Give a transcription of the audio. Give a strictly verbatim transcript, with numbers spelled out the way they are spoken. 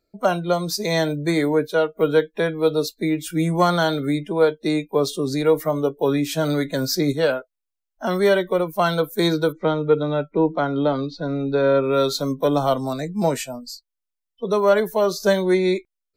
pendulums A and B, which are projected with the speeds v one and v two at t equals to zero from the position we can see here. And we are required to find the phase difference between the two pendulums in their uh, simple harmonic motions. So the very first thing we